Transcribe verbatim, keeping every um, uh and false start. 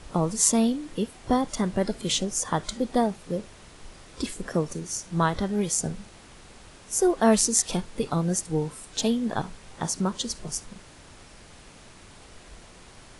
All the same, if bad-tempered officials had to be dealt with, difficulties might have arisen. So Ursus kept the honest wolf chained up as much as possible.